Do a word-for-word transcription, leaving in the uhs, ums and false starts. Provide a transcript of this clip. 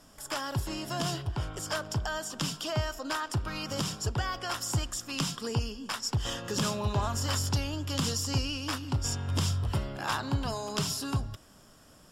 It's got a fever. It's up to us to be careful not to breathe it. So back up six feet, please. Cause no one wants this stinking disease. I know it's super.